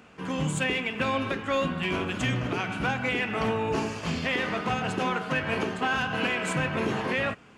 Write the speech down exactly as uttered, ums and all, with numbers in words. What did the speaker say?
Cool singing, don't be cruel to the jukebox rock and roll. Everybody started flipping, sliding and slipping.